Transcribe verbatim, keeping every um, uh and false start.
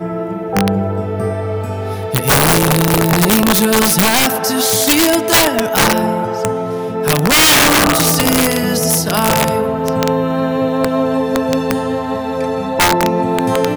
Even angels have to shield their eyes. I wish I could see his side.